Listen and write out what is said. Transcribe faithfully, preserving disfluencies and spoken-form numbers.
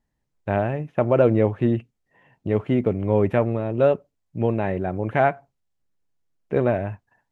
Đấy, xong bắt đầu nhiều khi nhiều khi còn ngồi trong ờ, lớp môn này là môn khác, tức là